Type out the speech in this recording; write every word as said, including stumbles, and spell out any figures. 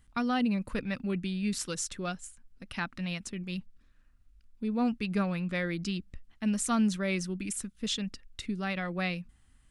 "Our lighting equipment would be useless to us," the captain answered me. "We won't be going very deep, and the sun's rays will be sufficient to light our way."